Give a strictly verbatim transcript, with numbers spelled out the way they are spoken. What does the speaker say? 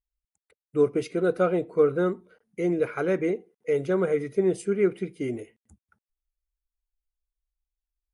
Dorpêçkirina taxên Kurdan ên li Helebê encama hevdîtinên Sûriye û Tirkiyeyê ne.